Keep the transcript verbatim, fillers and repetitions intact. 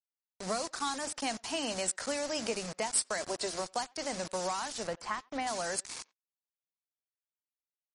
Ro Khanna's campaign is clearly getting desperate, which is reflected in the barrage of attack mailers